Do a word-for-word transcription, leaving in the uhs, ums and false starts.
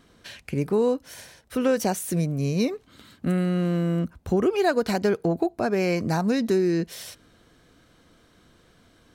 그리고 블루자스민님, 음, 보름이라고 다들 오곡밥에 나물들